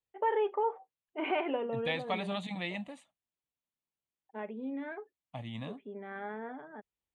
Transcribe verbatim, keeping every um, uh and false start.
Fue rico. Lo logré, Entonces, lo ¿cuáles son logré. los ingredientes? Harina Harina, cocinada,